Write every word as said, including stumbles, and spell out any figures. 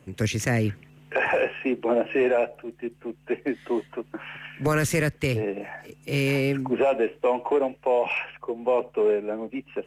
Pronto, ci sei? Eh, sì, buonasera a tutti e tutte. Tutto. Buonasera a te. Eh, eh, scusate, sto ancora un po' sconvolto per la notizia,